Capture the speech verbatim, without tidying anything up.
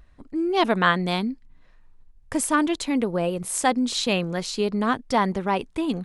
Never mind, then." Cassandra turned away in sudden shame lest she had not done the right thing,